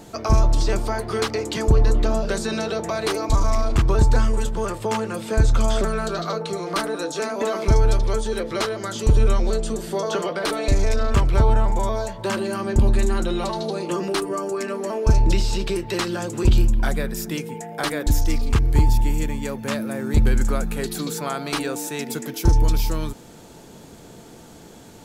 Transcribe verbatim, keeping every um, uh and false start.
Option five grip, it came with the dog. That's another body on my heart. Bust down wrist point four in a fast car. Turn out the R Q, I'm out of the jail. Don't play with the flow to the blood in my shoes, you don't went too far. Drop a back on your head, I don't play with them, boy. Daddy on me poking out the long way. Don't move wrong way, the wrong way. This shit get dead like Wiki. I got the sticky, I got the sticky. Bitch get hit in your back like Rick. Baby Glock K two slime in your city. Took a trip on the shrooms.